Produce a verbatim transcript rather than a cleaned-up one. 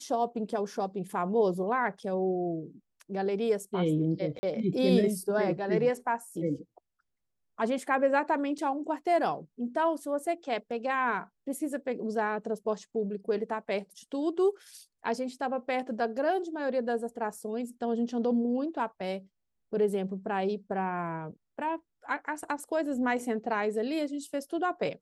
shopping, que é o shopping famoso lá, que é o Galerias Pacífico. É, é, isso, é, Galerias Pacífico. A gente ficava exatamente a um quarteirão. Então, se você quer pegar, precisa pe- usar transporte público, ele está perto de tudo. A gente estava perto da grande maioria das atrações, então a gente andou muito a pé, por exemplo, para ir para as coisas mais centrais ali, a gente fez tudo a pé.